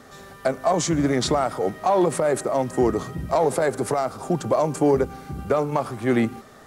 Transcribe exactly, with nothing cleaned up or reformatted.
En als jullie erin slagen om alle vijf de, antwoorden, alle vijf de vragen goed te beantwoorden, dan mag ik jullie